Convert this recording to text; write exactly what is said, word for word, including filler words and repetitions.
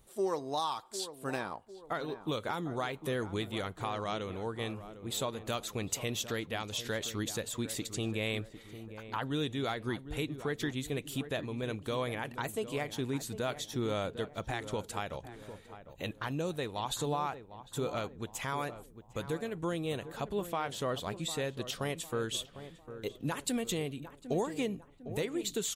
four locks four for now. All right, look, I'm right there with you on Colorado and Oregon. We saw the Ducks win ten straight down the stretch to reach that Sweet sixteen game. I really do. I agree. Peyton Pritchard, he's going to keep that momentum going, and I, I think he actually leads the Ducks to a, a Pac twelve title. And I know they lost a lot to uh, with talent, but they're going to bring in a couple of five stars, like you said, the transfers. Not to mention, Andy, Oregon, they reached the